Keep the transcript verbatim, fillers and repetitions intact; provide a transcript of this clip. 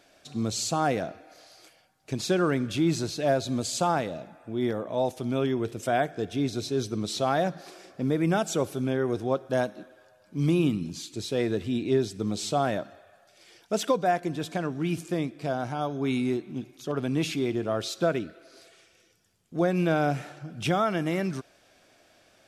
Messiah. Considering Jesus as Messiah, we are all familiar with the fact that Jesus is the Messiah, and maybe not so familiar with what that means to say that he is the Messiah. Let's go back and just kind of rethink uh, how we sort of initiated our study. When uh, John and Andrew